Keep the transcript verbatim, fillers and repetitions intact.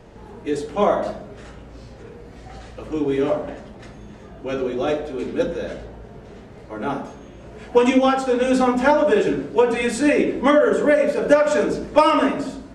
is part of who we are, whether we like to admit that or not. When you watch the news on television, what do you see? Murders, rapes, abductions, bombings.